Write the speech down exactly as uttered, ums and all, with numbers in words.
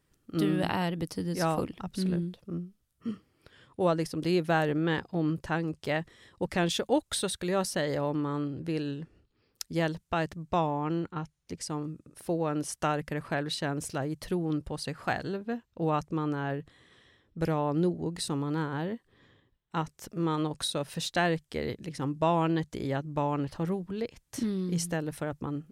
Du mm. är betydelsefull. Ja, absolut. Mm. Mm. Och liksom det är värme, omtanke. Och kanske också skulle jag säga om man vill hjälpa ett barn att liksom få en starkare självkänsla i tron på sig själv. Och att man är bra nog som man är. Att man också förstärker liksom barnet i att barnet har roligt. Mm. Istället för att man